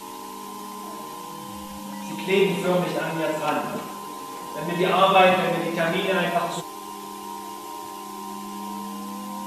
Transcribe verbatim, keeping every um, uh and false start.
Sie kleben förmlich an mir dran. Wenn mir die Arbeit, wenn mir die Termine einfach zu